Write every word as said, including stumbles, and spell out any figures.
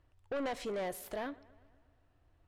una finestra,